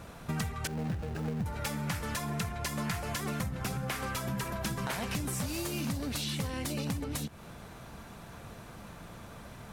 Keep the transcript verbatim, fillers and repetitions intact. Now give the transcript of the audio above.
I can see you shining.